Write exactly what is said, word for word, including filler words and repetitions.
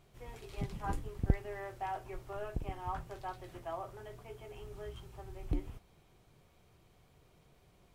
And talking further about your book and also about the development of Pidgin English and some of the history.